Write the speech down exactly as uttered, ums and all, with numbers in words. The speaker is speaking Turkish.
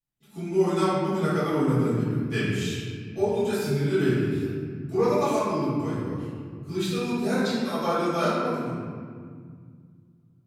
Kumda oynan bugüne kadar oynadığın gibi demiş. Oldukça sinirli belli ki. Burada da haklılık payı var. Kılıçdaroğlu gerçekten adaylığa dayanmadı mı?